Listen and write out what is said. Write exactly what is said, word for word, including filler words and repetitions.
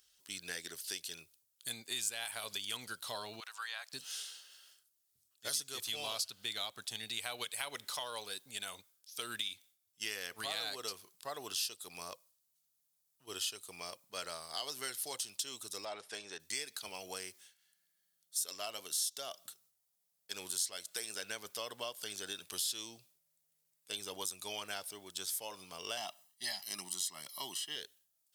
be negative thinking. And is that how the younger Carl would have reacted? That's if, a good if point. If you lost a big opportunity, how would how would Carl at, you know, thirty Yeah, probably would have probably would have shook him up. Would have shook him up. But uh, I was very fortunate, too, because a lot of things that did come my way, a lot of it stuck. And it was just like things I never thought about, things I didn't pursue, things I wasn't going after would just fall in my lap. Yeah. And it was just like, oh, shit.